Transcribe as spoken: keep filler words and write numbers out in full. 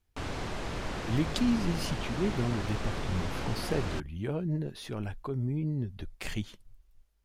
L'église est située dans le département français de l'Yonne, sur la commune de Cry.